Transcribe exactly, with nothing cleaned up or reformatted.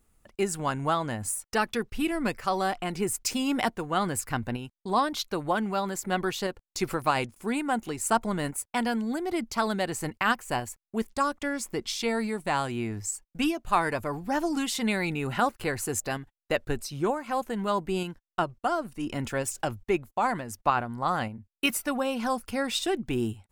is One Wellness. Doctor Peter McCullough and his team at The Wellness Company launched the One Wellness membership to provide free monthly supplements and unlimited telemedicine access with doctors that share your values. Be a part of a revolutionary new healthcare system that puts your health and well-being above the interests of Big Pharma's bottom line. It's the way healthcare should be.